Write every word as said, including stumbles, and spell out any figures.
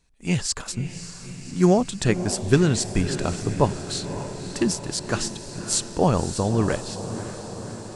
Yes, cousin, you ought to take this villainous beast out of the box. 'Tis disgusting, it spoils all the rest.